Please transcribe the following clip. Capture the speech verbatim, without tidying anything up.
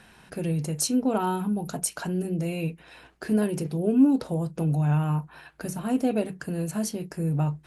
그를 이제 친구랑 한번 같이 갔는데 그날 이제 너무 더웠던 거야. 그래서 하이델베르크는 사실 그 막